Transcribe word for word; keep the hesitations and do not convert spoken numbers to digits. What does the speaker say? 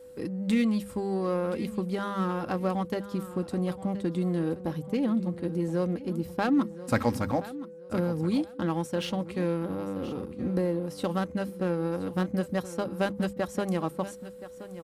D'une, il faut, euh, il faut bien avoir en tête qu'il faut tenir compte d'une parité, hein, donc des hommes et des femmes. cinquante cinquante euh, Oui, alors en sachant que euh, ben, sur vingt-neuf, euh, vingt-neuf, perso- vingt-neuf personnes, il y aura forcément